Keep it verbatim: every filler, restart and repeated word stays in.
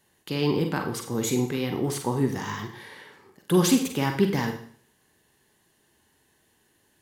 Kaikkein epäuskoisimpien usko hyvään. Tuo sitkeä pitäytyminen